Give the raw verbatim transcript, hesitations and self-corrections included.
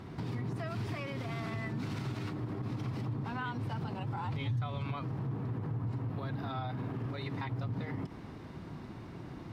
You're so excited and my mom's definitely gonna cry. Can you tell them what what uh what you packed up there?